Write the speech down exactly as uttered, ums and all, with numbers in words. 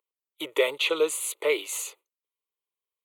edentulous space.